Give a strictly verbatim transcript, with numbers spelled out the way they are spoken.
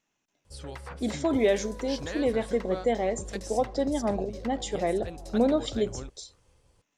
Il faut lui ajouter tous les vertébrés terrestres pour obtenir un groupe naturel monophylétique.